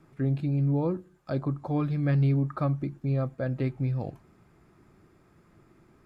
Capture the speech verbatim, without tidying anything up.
drinking involved, I could call him and he would come pick me up and take me home.